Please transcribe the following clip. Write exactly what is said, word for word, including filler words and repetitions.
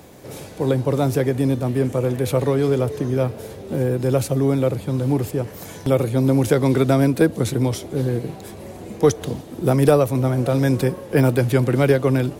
por la importancia que tiene también para el desarrollo de la actividad eh, de la salud en la región de Murcia. En la región de Murcia concretamente pues hemos eh, puesto la mirada fundamentalmente en atención primaria con el